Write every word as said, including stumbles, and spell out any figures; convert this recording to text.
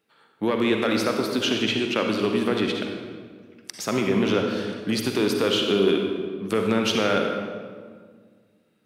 Byłaby jedna lista, to z tych sześćdziesięciu trzeba by zrobić dwadzieścia. Sami wiemy, że listy to jest też wewnętrzne